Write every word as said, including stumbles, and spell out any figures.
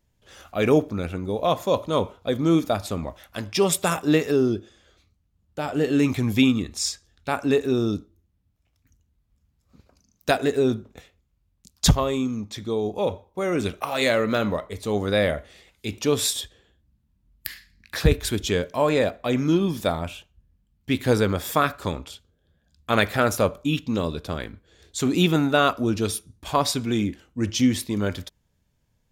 I'd open it and go, oh fuck, no, I've moved that somewhere. And just that little, that little inconvenience, that little, that little time to go, oh, where is it? Oh yeah, remember, it's over there. It just clicks with you. Oh yeah, I moved that because I'm a fat cunt and I can't stop eating all the time. So even that will just possibly reduce the amount of